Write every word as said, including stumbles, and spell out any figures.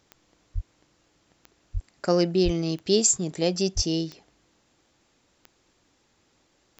колыбельные песни для детей